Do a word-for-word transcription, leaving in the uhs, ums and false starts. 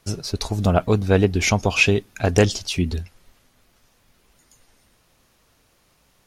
se trouve dans la haute vallée de Champorcher, à d'altitude.